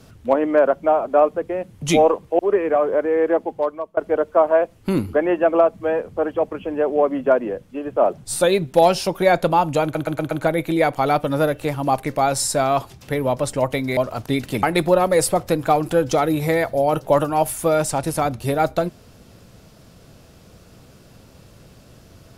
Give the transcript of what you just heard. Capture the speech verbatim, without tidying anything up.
मुहिम में रखना डाल सकें और पूरे एरिया को कॉर्डन ऑफ करके रखा है। घने जंगलात में सर्च ऑपरेशन जो है वो अभी जारी है। जी विशाल। सईद, बहुत शुक्रिया तमाम जानकारी के लिए। आप हालात पर नजर रखें, हम आपके पास फिर वापस लौटेंगे और अपडेट के लिए। बांडीपुरा में इस वक्त एनकाउंटर जारी है और कॉर्डन ऑफ साथ ही साथ घेरा तंग